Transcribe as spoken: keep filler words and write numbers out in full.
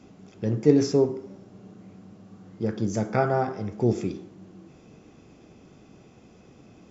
Lentil Soup Yakizakana and Kulfi